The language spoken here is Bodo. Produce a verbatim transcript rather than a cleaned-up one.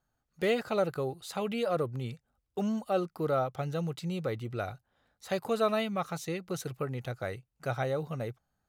बे खालारखौ साउदी आरबनि उम्म अल-कुरा फान्जामुथिनि बायदिब्ला, सायख'जानाय माखासे बोसोरफोरनि थाखाय गाहायाव होनाय